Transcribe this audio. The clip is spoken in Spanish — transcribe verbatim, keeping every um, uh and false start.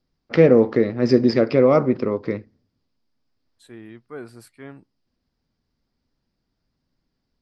¿Arquero o qué? ¿Es el disque arquero árbitro o qué? Sí, pues es que